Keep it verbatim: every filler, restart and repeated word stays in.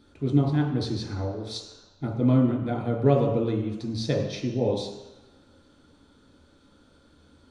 It was not at Missus Howell's at the moment that her brother believed and said she was.